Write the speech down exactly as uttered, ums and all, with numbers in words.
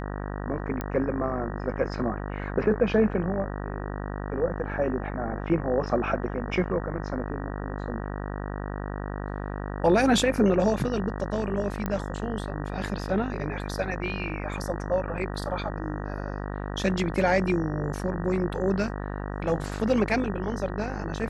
ممكن يتكلم مع الذكاء الصناعي. بس انت شايف ان هو في الوقت الحالي اللي احنا عارفين هو وصل لحد فين؟ شايف له كمان سنتين ممكن يوصل لفين؟ والله انا شايف ان لو هو فضل بالتطور اللي هو فيه ده، خصوصا في اخر سنه، يعني اخر سنه دي حصل تطور رهيب بصراحه بالشات جي بي تي العادي و4.0 ده، لو فضل مكمل بالمنظر ده انا شايف